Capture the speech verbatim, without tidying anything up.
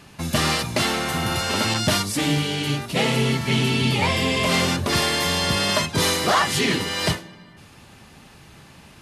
C K B A loves you.